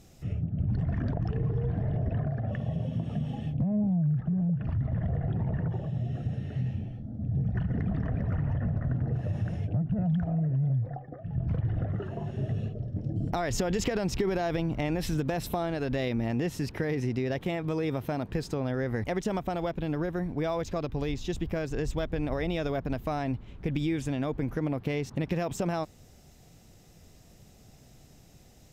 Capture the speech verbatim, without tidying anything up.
Alright, so I just got done scuba diving, and this is the best find of the day, man. This is crazy, dude. I can't believe I found a pistol in the river. Every time I find a weapon in the river, we always call the police, just because this weapon, or any other weapon I find, could be used in an open criminal case, and it could help somehow